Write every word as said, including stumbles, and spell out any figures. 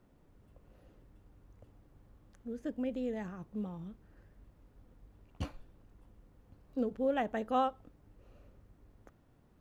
รู้สึกไม่ดีเลยค่ะคุณหมอหนูพูดอะไรไปก็